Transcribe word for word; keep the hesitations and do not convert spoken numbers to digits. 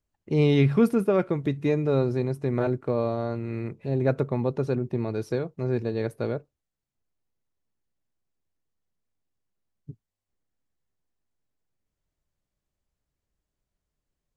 Y justo estaba compitiendo, si no estoy mal, con El gato con botas, el último deseo. No sé si la llegaste a ver.